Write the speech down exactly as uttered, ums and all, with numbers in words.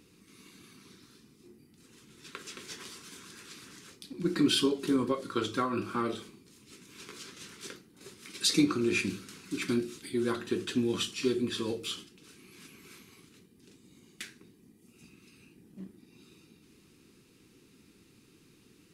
Wickham Soap came about because Darren had a skin condition, which meant he reacted to most shaving soaps.